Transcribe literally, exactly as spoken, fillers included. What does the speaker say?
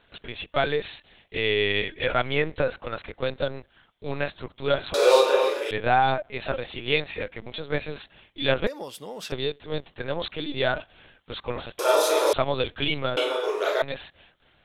las principales eh, herramientas con las que cuentan una estructura que le da esa resiliencia que muchas veces, y las vemos, ¿no? O sea, evidentemente tenemos que lidiar pues con los estados del clima,